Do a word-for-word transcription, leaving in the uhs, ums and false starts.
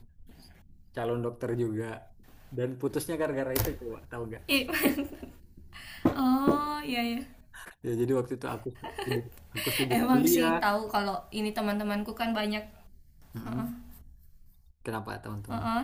calon dokter juga. Dan putusnya gara-gara itu coba tahu nggak? Oh iya ya. Ya jadi waktu itu aku aku sibuk emang sih kuliah. tahu kalau ini teman-temanku kan banyak. Mm-mm. Uh-uh. Kenapa teman-teman? Uh-uh.